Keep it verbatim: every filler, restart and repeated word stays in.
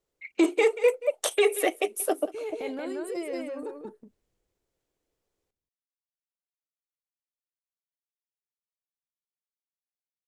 ¿Qué es eso? Él no dice eso.